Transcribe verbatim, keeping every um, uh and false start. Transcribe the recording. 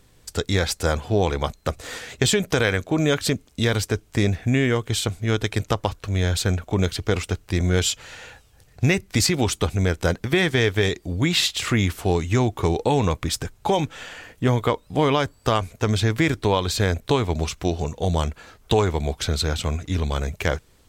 iästään huolimatta. Ja synttäreiden kunniaksi järjestettiin New Yorkissa joitakin tapahtumia ja sen kunniaksi perustettiin myös nettisivusto nimeltään double-u double-u double-u piste wish tree for yoko ono piste com, johon voi laittaa tämmöiseen virtuaaliseen toivomuspuuhun oman toivomuksensa ja se on ilmainen käyttö.